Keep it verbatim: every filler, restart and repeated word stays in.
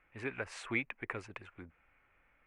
Is it less sweet because it is with